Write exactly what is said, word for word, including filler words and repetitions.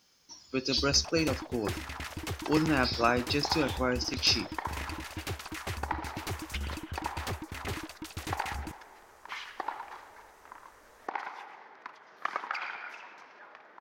with a breastplate of gold. Wouldn't I apply just to acquire six sheep?